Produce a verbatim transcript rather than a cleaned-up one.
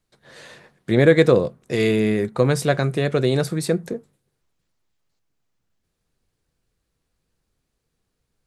Primero que todo, eh, ¿comes la cantidad de proteína suficiente?